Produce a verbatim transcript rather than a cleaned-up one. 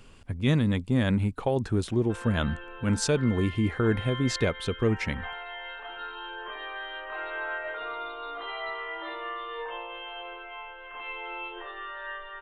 Again and again he called to his little friend, when suddenly he heard heavy steps approaching.